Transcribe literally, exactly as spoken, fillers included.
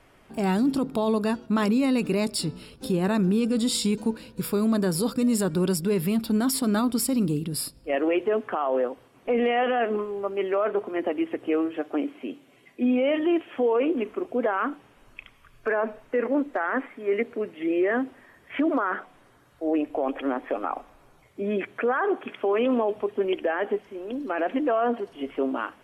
É a antropóloga Maria Alegrete, que era amiga de Chico e foi uma das organizadoras do evento nacional dos seringueiros. Era o Adrian Cowell. Ele era o melhor documentarista que eu já conheci. E ele foi me procurar para perguntar se ele podia filmar o Encontro Nacional. E claro que foi uma oportunidade assim, maravilhosa de filmar.